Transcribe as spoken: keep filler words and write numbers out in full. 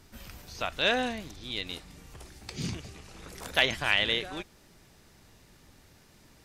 สัตว์เอ้ยเฮียนี่ใจหายเลย